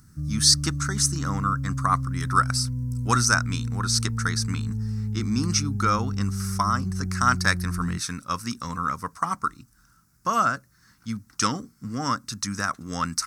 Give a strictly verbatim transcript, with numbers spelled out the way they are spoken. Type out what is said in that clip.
You skip trace the owner and property address. What does that mean? What does skip trace mean? It means you go and find the contact information of the owner of a property, but you don't want to do that one